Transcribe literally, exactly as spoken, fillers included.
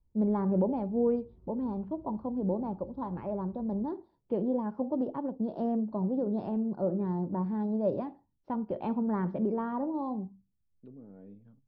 Mình làm thì bố mẹ vui, bố mẹ hạnh phúc, còn không thì bố mẹ cũng thoải mái để làm cho mình á, kiểu như là không có bị áp lực như em. Còn ví dụ như em ở nhà bà hai như vậy á, xong kiểu em không làm sẽ bị la đúng không? Đúng rồi.